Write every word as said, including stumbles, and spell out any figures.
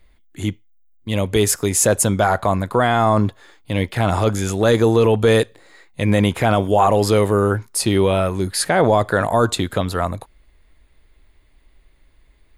he, you know, basically sets him back on the ground. You know, he kind of hugs his leg a little bit, and then he kind of waddles over to uh, Luke Skywalker, and R two comes around the corner.